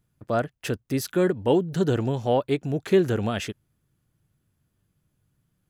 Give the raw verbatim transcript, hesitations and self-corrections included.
तेंपार छत्तीसगढ बौध्द धर्म हो एक मुखेल धर्म आशिल्लो.